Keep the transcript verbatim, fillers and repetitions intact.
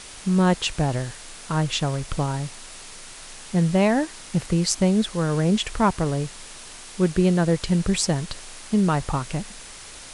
Much better, I shall reply. And there, if these things were arranged properly, would be another ten percent in my pocket.